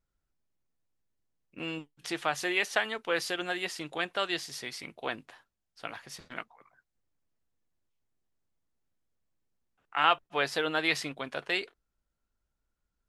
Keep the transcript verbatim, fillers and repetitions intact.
Mm, si fue hace diez años, puede ser una diez cincuenta o dieciséis cincuenta. Son las que se me acuerdo. Ah, puede ser una diez cincuenta Ti.